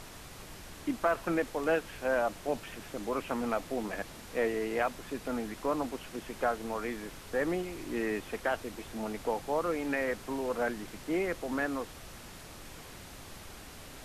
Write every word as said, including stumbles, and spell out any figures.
Υπάρχουν πολλές ε, απόψεις, μπορούσαμε να πούμε. Ε, η άποψη των ειδικών, όπως φυσικά γνωρίζεις, Θέμη, ε, σε κάθε επιστημονικό χώρο είναι πλουραλιστική, επομένως